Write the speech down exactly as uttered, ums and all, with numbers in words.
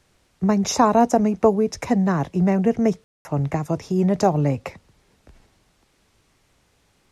Mae'n siarad am ei bywyd cynnar i mewn i'r meicroffon gafodd hi 'i Nadolig.